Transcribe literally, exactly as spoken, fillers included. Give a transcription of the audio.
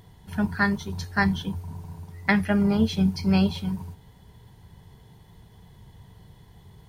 from country to country, and from nation to nation.